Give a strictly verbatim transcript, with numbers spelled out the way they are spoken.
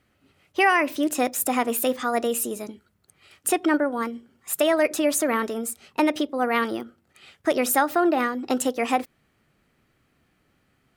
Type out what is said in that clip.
Here are a few tips to have a safe holiday season. Tip number one, stay alert to your surroundings and the people around you. Put your cell phone down and take your headphones